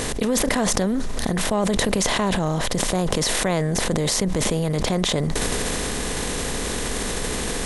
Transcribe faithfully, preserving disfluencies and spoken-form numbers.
It was the custom, and Father took his hat off to thank his friends for their sympathy and attention.